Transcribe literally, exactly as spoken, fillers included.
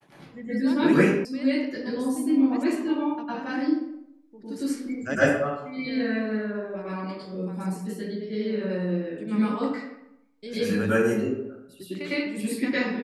Des demain, oui. Je souhaite lancer mon restaurant à Paris pour tout ce qui est euh, bah, notre enfin, spécialité euh, du Maroc. Et c'est une bonne idée. Je suis, très, je suis perdue.